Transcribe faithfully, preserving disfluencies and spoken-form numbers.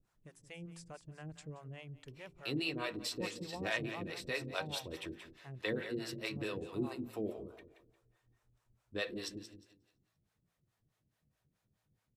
It seemed such a natural name to give her. In the United States today, in a state legislature, there is a bill moving forward that is